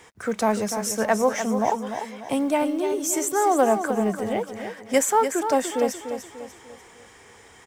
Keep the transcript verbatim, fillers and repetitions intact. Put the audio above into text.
kürtaj yasası, abortion law, engelli istisna olarak kabul edilerek yasal kürtaj süresi